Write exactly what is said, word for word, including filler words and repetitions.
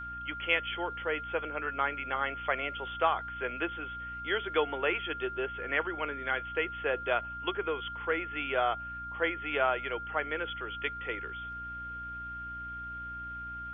You can't short trade seven hundred ninety-nine financial stocks. And this is, years ago, Malaysia did this, and everyone in the United States said, uh, look at those crazy, uh, crazy, uh, you know, prime ministers, dictators.